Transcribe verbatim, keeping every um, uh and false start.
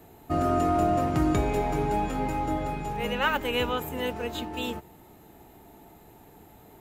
Vedevate che fossi nel precipizio.